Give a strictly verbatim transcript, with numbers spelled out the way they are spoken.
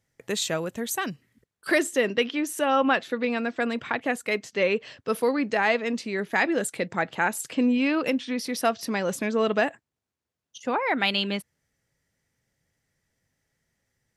the show with her son. Kristen, thank you so much for being on the Friendly Podcast Guide today. Before we dive into your Fabulous Kid podcast, can you introduce yourself to my listeners a little bit? Sure. My name is